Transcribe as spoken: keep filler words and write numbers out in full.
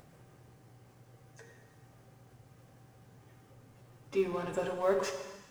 Do you want to go to work?